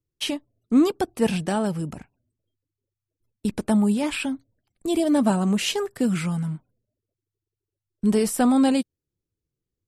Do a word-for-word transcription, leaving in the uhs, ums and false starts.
не подтверждала выбор. И потому Яша не ревновала мужчин к их женам. Да и само наличие